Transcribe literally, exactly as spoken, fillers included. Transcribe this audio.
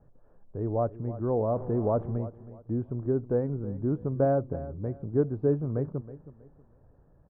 They watch me grow up. They watch me do some good things and do some bad things. Make some good decisions. Make some